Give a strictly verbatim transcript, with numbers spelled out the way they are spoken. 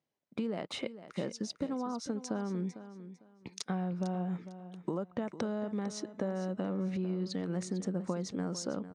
do that shit, because it's been a while since um I've uh, looked at the mess the the reviews and listened to the voicemails. So